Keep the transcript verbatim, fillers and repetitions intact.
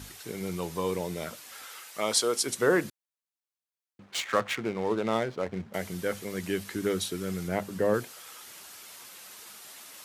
and then they'll vote on that. Uh, so it's it's very structured and organized. I can I can definitely give kudos to them in that regard.